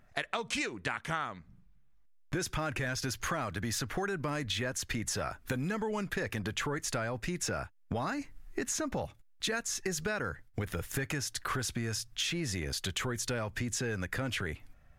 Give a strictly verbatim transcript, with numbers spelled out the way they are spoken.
at L Q dot com. This podcast is proud to be supported by Jets Pizza, the number one pick in Detroit-style pizza. Why? It's simple. Jets is better. With the thickest, crispiest, cheesiest Detroit-style pizza in the country.